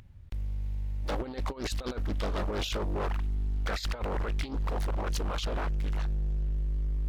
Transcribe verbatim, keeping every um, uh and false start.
Dagoeneko instalatuta dagoen software kaskar horrekin konformatzen bazara, kira.